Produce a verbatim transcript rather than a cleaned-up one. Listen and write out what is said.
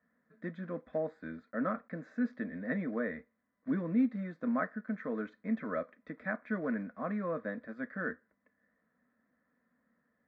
digital pulses are not consistent in any way. We will need to use the microcontroller's interrupt to capture when an audio event has occurred.